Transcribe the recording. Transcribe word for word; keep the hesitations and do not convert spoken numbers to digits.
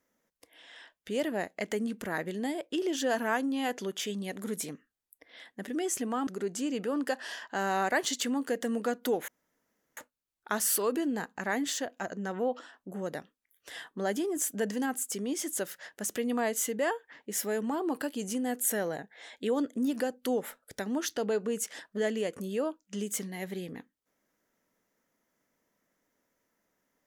Первое – это неправильное или же раннее отлучение от груди. Например, если мама от груди ребенка э, раньше, чем он к этому готов, особенно раньше одного года. Младенец до двенадцати месяцев воспринимает себя и свою маму как единое целое, и он не готов к тому, чтобы быть вдали от нее длительное время.